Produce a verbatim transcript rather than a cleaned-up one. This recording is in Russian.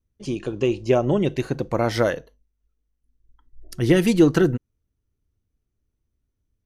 и когда их дианонят, их это поражает. Я видел тред...